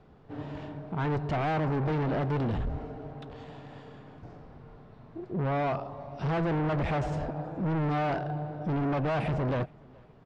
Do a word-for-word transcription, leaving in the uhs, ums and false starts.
عن التعارض بين الأدلة. وهذا المبحث مما من المباحث التي